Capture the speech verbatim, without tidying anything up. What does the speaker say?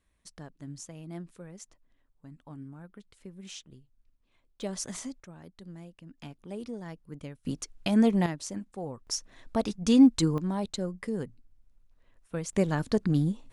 Stop them saying him first, went on Margaret feverishly, just as I tried to make him act ladylike with their feet and their knives and forks, but it didn't do a mite of good. First they laughed at me,